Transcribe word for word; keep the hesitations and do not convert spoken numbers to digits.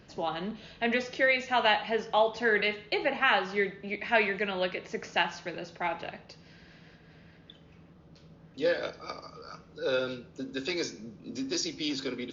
one. I'm just curious how that has altered, if if it has, your, your how you're going to look at success for this project. Yeah, uh, um, the, the thing is, this E P is going to be the